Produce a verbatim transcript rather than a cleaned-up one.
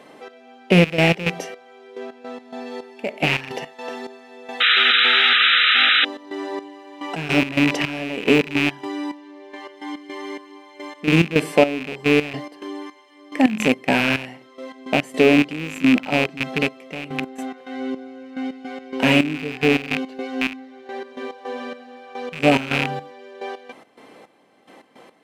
Ihr werdet geerdet. Eure mentale Ebene liebevoll berührt, ganz egal, was du in diesem Augenblick denkst, eingehüllt, warm,